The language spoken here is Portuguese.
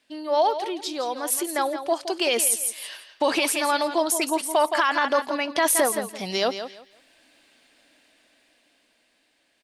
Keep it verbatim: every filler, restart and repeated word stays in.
em outro idioma, senão o português. Porque senão eu não consigo focar na documentação, entendeu?